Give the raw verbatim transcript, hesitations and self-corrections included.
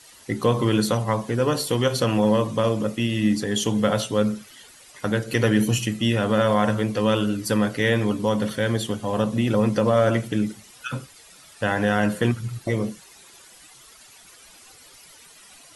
الكوكب اللي صفحة وكده بس، وبيحصل مغامرات بقى، ويبقى فيه زي ثقب أسود، حاجات كده بيخش فيها بقى. وعارف انت بقى الزمكان والبعد الخامس والحوارات دي، لو انت بقى ليك في ال... يعني الفيلم هيعجبك.